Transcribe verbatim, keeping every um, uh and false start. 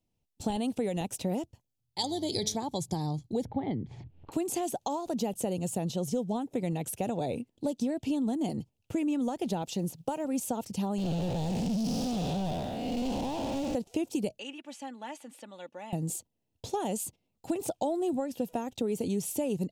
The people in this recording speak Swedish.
Planning for your next trip? Elevate your travel style with Quince. Quince has all the jet-setting essentials you'll want for your next getaway, like European linen, premium luggage options, buttery soft Italian at fifty to eighty percent less than similar brands. Plus, Quince only works with factories that use safe and